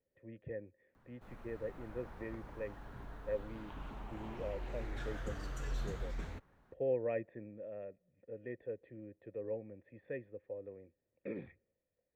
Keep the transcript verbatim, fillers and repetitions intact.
we can be together in this very place that we we uh, congregate together. Paul writes in uh, a letter to, to the Romans, he says the following.